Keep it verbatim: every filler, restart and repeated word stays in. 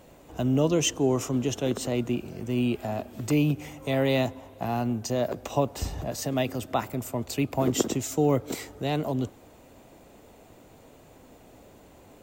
Another score from just outside the, the uh, D area, and uh, put uh, Saint Michael's back in front, three points to four. Then on the